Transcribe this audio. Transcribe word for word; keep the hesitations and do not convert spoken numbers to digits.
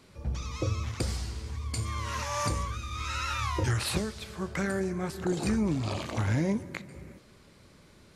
Your search for Perry must resume, Frank.